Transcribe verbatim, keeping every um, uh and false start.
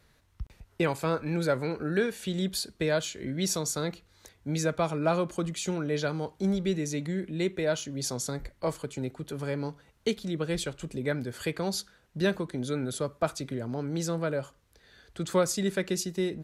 Et enfin, nous avons le Philips P H huit cent cinq. Mis à part la reproduction légèrement inhibée des aigus, les P H huit cent cinq offrent une écoute vraiment équilibrée sur toutes les gammes de fréquences, bien qu'aucune zone ne soit particulièrement mise en valeur. Toutefois, si l'efficacité